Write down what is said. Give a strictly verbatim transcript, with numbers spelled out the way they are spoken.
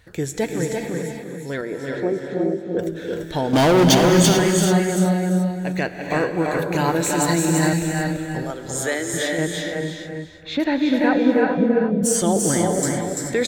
Is decorated, hilarious, with palmology. I've got artwork of goddesses hanging up, a lot of Zen shit. Shit, I've even got salt lamps. There's